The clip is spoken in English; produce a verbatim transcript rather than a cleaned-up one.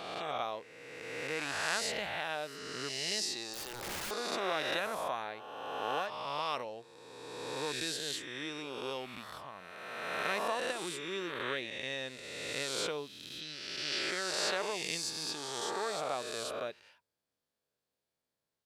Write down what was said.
about it has to have misses to identify what model the business really will become. And I thought that was really great. And, and so there are several instances of stories about this, but